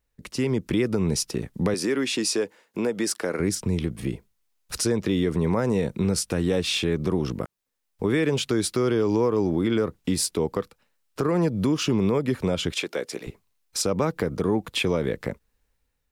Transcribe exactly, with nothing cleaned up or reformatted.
к теме преданности, базирующейся на бескорыстной любви. В центре ее внимания настоящая дружба. Уверен, что история Лорел Уиллер и Стокарт тронет души многих наших читателей. Собака — друг человека.